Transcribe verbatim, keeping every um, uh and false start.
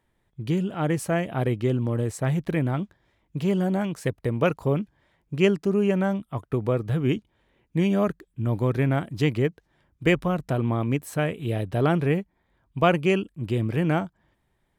ᱜᱮᱞᱟᱨᱮᱥᱟᱭ ᱟᱨᱮᱜᱮᱞ ᱢᱚᱲᱮ ᱥᱟᱹᱦᱤᱛ ᱨᱮᱱᱟᱜ ᱜᱮᱞ ᱟᱱᱟᱜ ᱥᱮᱯᱴᱮᱢᱵᱚᱨ ᱠᱷᱚᱱ ᱜᱮᱞ ᱛᱩᱨᱩᱭ ᱟᱱᱟᱜ ᱚᱠᱴᱳᱵᱚᱨ ᱫᱷᱟᱹᱵᱤᱡ ᱱᱤᱭᱩᱤᱭᱚᱨᱠ ᱱᱚᱜᱚᱨ ᱨᱮᱱᱟᱜ ᱡᱮᱜᱮᱫ ᱵᱮᱯᱟᱨ ᱛᱟᱞᱢᱟ ᱢᱤᱫᱥᱟᱭ ᱮᱭᱟᱭ ᱫᱟᱞᱟᱱ ᱨᱮ ᱵᱟᱨᱜᱮᱞ ᱜᱮᱢ ᱨᱮᱱᱟᱜ